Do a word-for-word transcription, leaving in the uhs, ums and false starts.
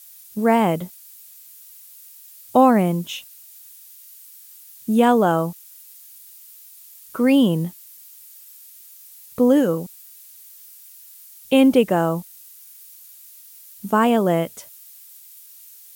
red, orange, yellow, green, blue, indigo, violet,